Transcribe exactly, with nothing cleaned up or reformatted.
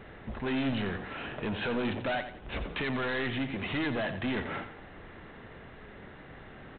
please, or in some of these back timber areas, you can hear that deer.